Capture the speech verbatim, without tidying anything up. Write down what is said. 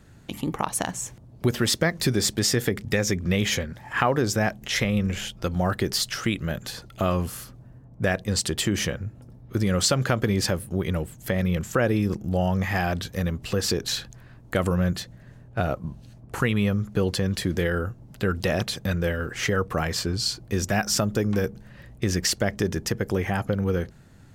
making process. With respect to the specific designation, how does that change the market's treatment of that institution? You know, some companies have, you know, Fannie and Freddie long had an implicit government uh, premium built into their their debt and their share prices. Is that something that is expected to typically happen with a